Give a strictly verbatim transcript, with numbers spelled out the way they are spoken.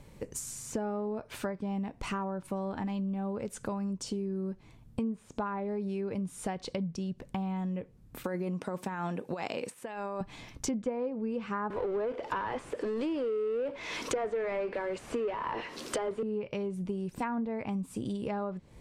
so freaking powerful, and I know it's going to inspire you in such a deep and friggin' profound way. So today we have with us the Desiree Garcia. Desi is the founder and C E O of